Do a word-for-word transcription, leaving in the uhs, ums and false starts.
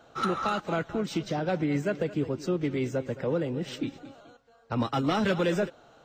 مخلوقات راټول شي چې هغه بې عزته کړي خو څوک یې بې عزته کولی نه شي. اما الله رب العزت